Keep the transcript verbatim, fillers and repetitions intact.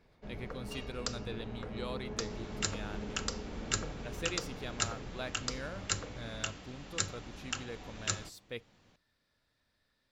e che considero una delle migliori degli ultimi anni. La serie si chiama Black Mirror, eh, appunto, traducibile come specchio